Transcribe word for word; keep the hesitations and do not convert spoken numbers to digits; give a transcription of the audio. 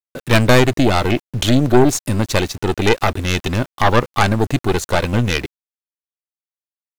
രണ്ടായിരത്തിയാറിൽ dream girls എന്ന ചലച്ചിത്രത്തിലെ അഭിനയത്തിന് അവർ അനവധി പുരസ്കാരങ്ങൾ നേടി.